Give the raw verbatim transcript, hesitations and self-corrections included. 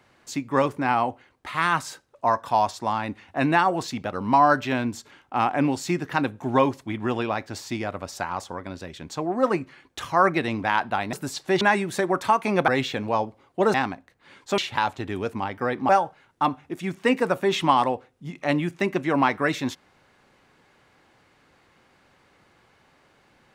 See growth now pass our cost line, and now we'll see better margins, uh, and we'll see the kind of growth we'd really like to see out of a SaaS organization. So we're really targeting that dynamic. This fish. Now you say we're talking about migration. Well, what does dynamic? So have to do with migrate. Well, um, if you think of the fish model you, and you think of your migrations.